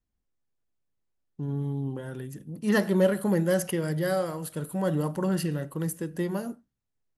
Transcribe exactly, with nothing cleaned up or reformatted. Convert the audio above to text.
Mm, vale. ¿Y la que me recomiendas que vaya a buscar como ayuda profesional con este tema?